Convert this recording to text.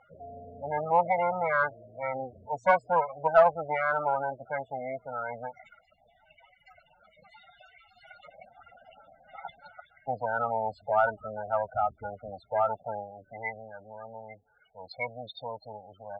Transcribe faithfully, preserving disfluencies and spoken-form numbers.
And then we'll get in there and assess the, the health of the animal and then potentially euthanize it. This animal was spotted from the helicopter and from the spotter plane. It was behaving abnormally. Its head was tilted, it was wet.